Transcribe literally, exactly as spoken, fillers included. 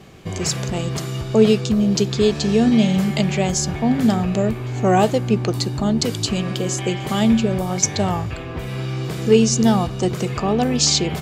displayed. Or you can indicate your name, address, or home number for other people to contact you in case they find your lost dog. Please note that the collar is shipped